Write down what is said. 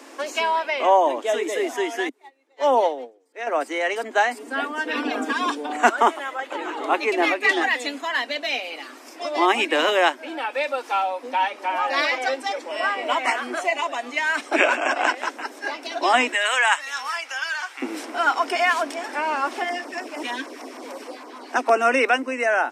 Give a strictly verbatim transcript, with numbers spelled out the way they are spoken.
哦，水水水水。哦，遐偌济啊？你敢唔知？唔知我哪会炒？要紧啦，要紧啦。千块来买买啦。欢喜就好啦。你若买无够，改改。老板，谢老板家。欢喜就好啦。欢喜就好啦。嗯 ，OK 啊 ，OK 啊 ，OK OK OK。啊，关好你，办几条啦？